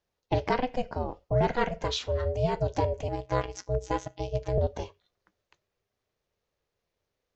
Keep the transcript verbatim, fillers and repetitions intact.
Elkarrekiko ulergarritasun handia duten tibetar hizkuntzaz egiten dute.